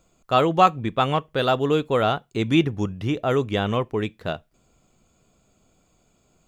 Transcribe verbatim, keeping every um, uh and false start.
কাৰোবাক বিপাঙত পেলাবলৈ কৰা এবিধ বুদ্ধি আৰু জ্ঞানৰ পৰীক্ষা